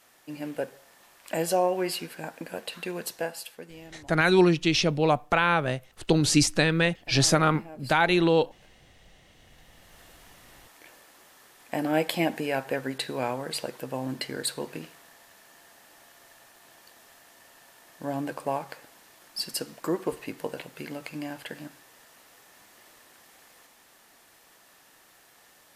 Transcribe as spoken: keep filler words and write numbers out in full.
him, but as always, you've got to do what's best for the animal. Tá najdôležitejšia bola práve v tom systéme, že sa nám darilo. And I can't be up every two hours like the volunteers will be. Around the clock. So it's a group of people that'll be looking after him.